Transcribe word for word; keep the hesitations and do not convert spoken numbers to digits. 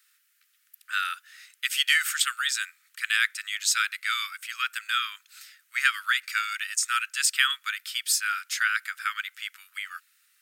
Uh, if you do, for some reason, connect and you decide to go, if you let them know, we have a rate code. It's not a discount, but it keeps uh, track of how many people we were